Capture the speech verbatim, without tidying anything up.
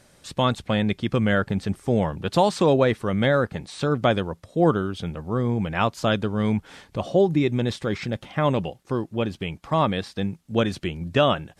Sponce planned to keep Americans informed. It's also a way for Americans served by the reporters in the room and outside the room to hold the administration accountable for what is being promised and what is being done.